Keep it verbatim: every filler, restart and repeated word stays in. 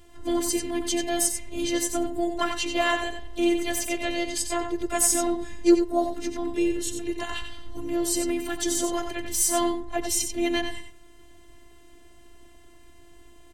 vão ser mantidas em gestão compartilhada entre a Secretaria de Estado de Educação e o Corpo de Bombeiros Militar. O meu SEMA enfatizou a tradição, a disciplina